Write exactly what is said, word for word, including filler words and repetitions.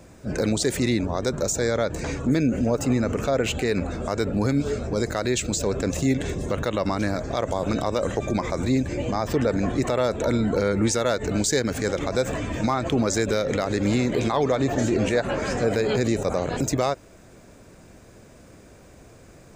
المسافرين وعدد السيارات من مواطنين بالخارج كان عدد مهم، وذلك علاش مستوى التمثيل تبارك الله معناها أربعة من أعضاء الحكومة حاضرين مع ثلة من إطارات الوزارات المساهمة في هذا الحدث، ومع أنتم زاد الإعلاميين اللي نعولوا عليكم لإنجاح هذه التظاهرة. انتباهات